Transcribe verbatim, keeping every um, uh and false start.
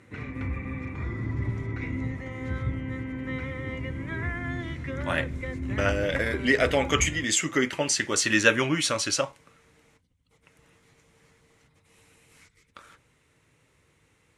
Ouais. Bah, euh, les... Attends, quand tu dis les Sukhoi trente, c'est quoi? C'est les avions russes, hein, c'est ça?